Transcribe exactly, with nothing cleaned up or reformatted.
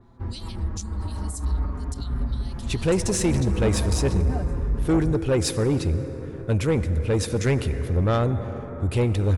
She placed a seat in the place for sitting, food in the place for eating, and drink in the place for drinking for the man who came to the